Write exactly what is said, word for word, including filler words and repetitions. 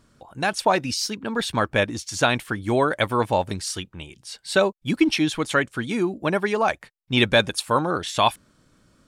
And that's why the Sleep Number Smart Bed is designed for your ever-evolving sleep needs. So you can choose what's right for you whenever you like. Need a bed that's firmer or softer?